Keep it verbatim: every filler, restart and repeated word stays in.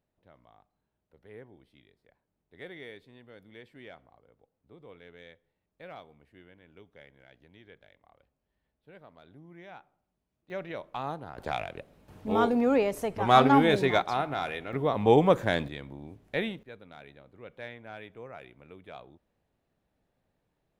Tama, the baby she is ya. The get a singing by Dulesia, Mabel, Dodo Leve, Era, Monsieur, and Luca in a needed time. So they come a Luria. Yodio Anna Jarabia. Malumuria Sega, Malumuria Sega Anna, and not a Moma Kanjambu, any Piatanari, through a tiny Dorari, Malujau.